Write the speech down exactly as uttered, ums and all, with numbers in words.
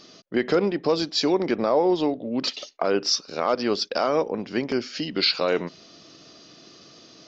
Wir können die Position genauso gut als Radius "r" und Winkel "phi" beschreiben.